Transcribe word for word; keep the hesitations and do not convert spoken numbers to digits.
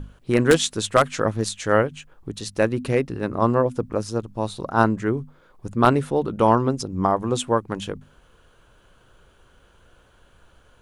He enriched the structure of his church, which is dedicated in honor of the blessed Apostle Andrew, with manifold adornments and marvelous workmanship.